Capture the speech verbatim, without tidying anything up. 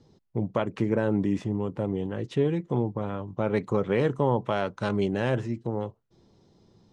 Un parque grandísimo también. Hay chévere como para recorrer, como para caminar, sí, como